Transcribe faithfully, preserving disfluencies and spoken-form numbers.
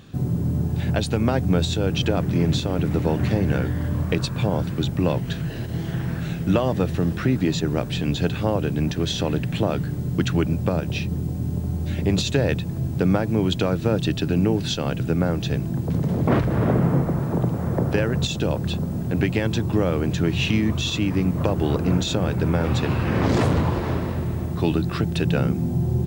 As the magma surged up the inside of the volcano, its path was blocked. Lava from previous eruptions had hardened into a solid plug, which wouldn't budge. Instead, the magma was diverted to the north side of the mountain. There it stopped and began to grow into a huge seething bubble inside the mountain, called a cryptodome.